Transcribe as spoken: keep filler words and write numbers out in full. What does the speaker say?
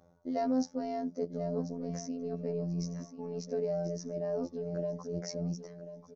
Lamas fue ante todo un eximio periodista, un historiador esmerado y un gran coleccionista.